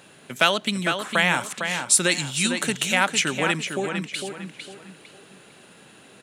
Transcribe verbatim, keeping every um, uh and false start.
Developing, Developing your, craft your craft so that you so that could you capture, could capture what important people